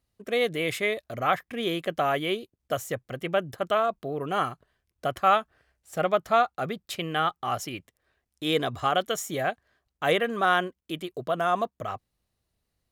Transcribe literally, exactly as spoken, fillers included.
स्वतन्त्रे देशे राष्ट्रियैकतायै तस्य प्रतिबद्धता पूर्णा तथा सर्वथा अविच्छिन्ना आसीत्, येन भारतस्य ऐरन्मान् इति उपनाम प्राप्तम्।